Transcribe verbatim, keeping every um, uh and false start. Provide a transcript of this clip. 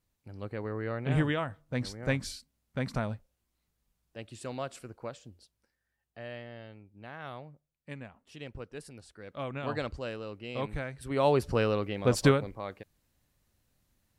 And look at where we are now. And here we are. Thanks, we are. thanks, thanks, Tyler. Thank you so much for the questions. And now, and now she didn't put this in the script. Oh no, we're gonna play a little game. Okay, because we always play a little game. On Let's do it. Podcast.